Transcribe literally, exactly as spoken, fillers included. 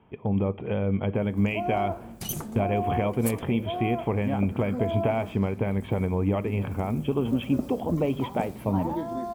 Omdat um, uiteindelijk Meta daar heel veel geld in heeft geïnvesteerd. Voor hen ja. een klein percentage, maar uiteindelijk zijn er miljarden ingegaan. Zullen ze misschien toch een beetje spijt van hebben?